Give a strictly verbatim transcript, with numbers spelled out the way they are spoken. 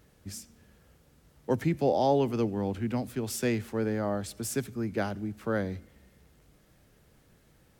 Or people all over the world who don't feel safe where they are. Specifically, God, we pray